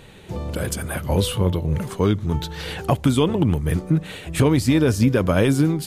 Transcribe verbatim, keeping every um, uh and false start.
mit all seinen Herausforderungen, Erfolgen und auch besonderen Momenten. Ich freue mich sehr, dass Sie dabei sind.